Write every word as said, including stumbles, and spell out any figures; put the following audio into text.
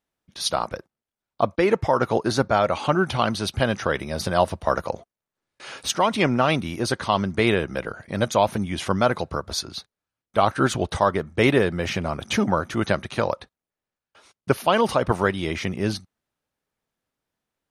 to stop it. A beta particle is about one hundred times as penetrating as an alpha particle. Strontium ninety is a common beta emitter, and it's often used for medical purposes. Doctors will target beta emission on a tumor to attempt to kill it. The final type of radiation is